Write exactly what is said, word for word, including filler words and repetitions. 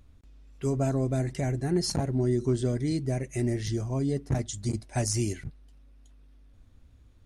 دو برابر کردن سرمایه‌گذاری در انرژیهای تجدیدپذیر